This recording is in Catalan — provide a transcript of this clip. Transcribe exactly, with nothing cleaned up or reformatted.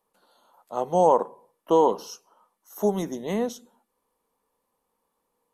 Amor, tos, fum i diners,